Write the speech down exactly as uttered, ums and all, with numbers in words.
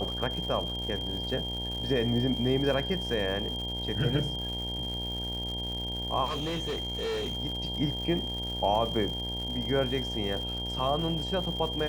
aldık. Raket aldık kendimizce. Bize bizim neyimize raketse yani. Çeteniz. Abi neyse e, gittik ilk gün. Abi bir göreceksin ya. Sahanın dışına top atmaya